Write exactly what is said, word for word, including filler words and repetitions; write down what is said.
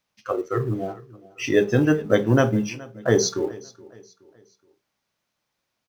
California. She attended Laguna Beach High School.